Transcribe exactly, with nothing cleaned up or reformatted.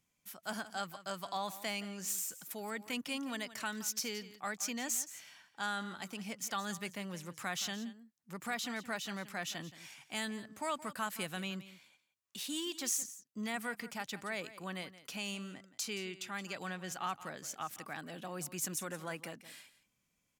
of, of all things forward-thinking when it comes to artsiness. Um, I think Stalin's big thing was repression, repression, repression, repression. And poor old Prokofiev, I mean, he just never could catch a break when it came to trying to get one of his operas off the ground. There'd always be some sort of like a